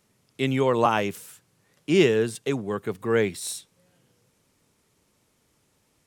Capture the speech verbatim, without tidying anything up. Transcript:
in your life is a work of grace.